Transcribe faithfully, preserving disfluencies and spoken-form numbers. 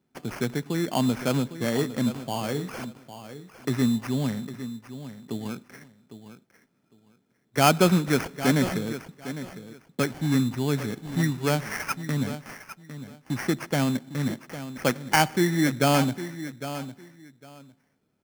specifically on the seventh day implies is enjoying the work. God doesn't just finish it, but he enjoys it. He rests in it. He sits down in it. It's like after you're done,